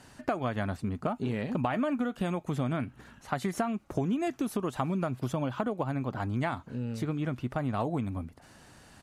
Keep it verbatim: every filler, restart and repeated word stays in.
했다고 하지 않았습니까? 예. 그러니까 말만 그렇게 해놓고서는 사실상 본인의 뜻으로 자문단 구성을 하려고 하는 것 아니냐. 음. 지금 이런 비판이 나오고 있는 겁니다.